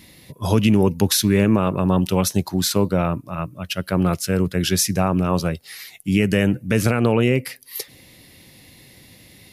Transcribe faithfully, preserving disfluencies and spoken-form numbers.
hodinu odboxujem a, a mám to vlastne kúsok a, a, a čakám na dceru, takže si dám naozaj jeden bez hranoliek.